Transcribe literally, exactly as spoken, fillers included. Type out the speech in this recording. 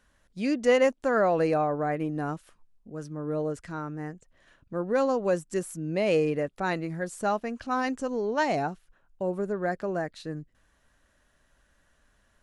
"You did it thoroughly, all right enough," was Marilla's comment. Marilla was dismayed at finding herself inclined to laugh over the recollection.